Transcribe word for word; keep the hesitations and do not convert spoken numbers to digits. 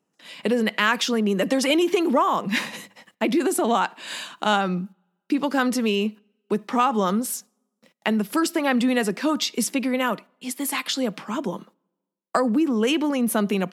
It doesn't actually mean that there's anything wrong. I do this a lot. Um, people come to me with problems, and the first thing I'm doing as a coach is figuring out, is this actually a problem? Are we labeling something a